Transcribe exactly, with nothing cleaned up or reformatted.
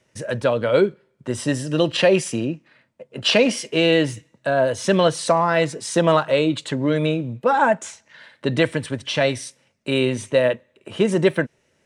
A doggo. This is a little Chasey. Chase is uh, similar size, similar age to Rumi, but the difference with Chase is that here's a different